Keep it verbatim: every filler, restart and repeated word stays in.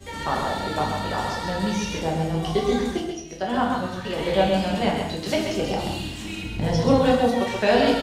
med missbedömning och kreditskick, utan det handlar om felbedömning av ränteutvecklingen. En stor operationsportfölj